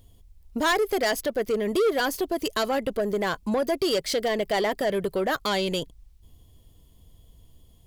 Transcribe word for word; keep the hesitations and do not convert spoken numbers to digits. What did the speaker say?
భారత రాష్ట్రపతి నుండి రాష్ట్రపతి అవార్డు పొందిన మొదటి యక్షగాన కళాకారుడు కూడా ఆయనే.